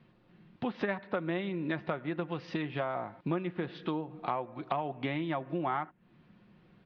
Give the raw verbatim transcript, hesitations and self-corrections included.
Por certo, também, nesta vida, você já manifestou a alguém algum ato